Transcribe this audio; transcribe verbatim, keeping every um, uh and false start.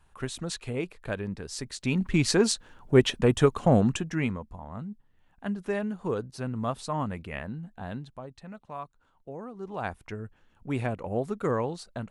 Christmas cake cut into sixteen pieces, which they took home to dream upon, and then hoods and muffs on again, and by ten o'clock, or a little after, we had all the girls and